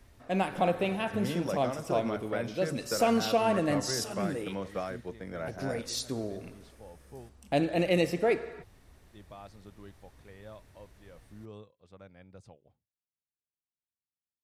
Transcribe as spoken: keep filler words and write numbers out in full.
And that kind of thing happens me, from like, time honestly, to time like with the weather, doesn't it? Sunshine and then suddenly the most valuable thing that I a have. great storm. And, and, and it's a great... Det er bare sådan, så du ikke får klager og bliver fyret, og så er der en anden, der tager over.